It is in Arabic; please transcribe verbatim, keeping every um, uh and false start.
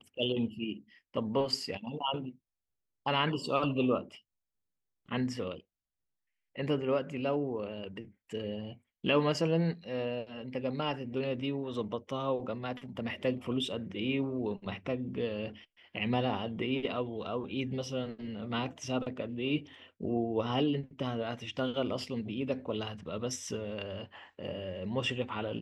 اتكلم فيه. طب بص، يعني انا عندي انا عندي سؤال دلوقتي. عندي سؤال. انت دلوقتي لو آه، بت آه، لو مثلا آه، انت جمعت الدنيا دي وظبطتها، وجمعت انت محتاج فلوس قد ايه، ومحتاج آه، عمالة قد ايه، او او ايد مثلا معاك تساعدك قد ايه، وهل انت هتشتغل اصلا بايدك، ولا هتبقى بس آه، آه، مشرف على